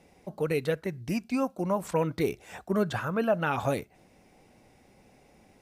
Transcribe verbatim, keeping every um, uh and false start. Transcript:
করে যাতে দ্বিতীয় কোনো ফ্রন্টে কোনো ঝামেলা না হয়।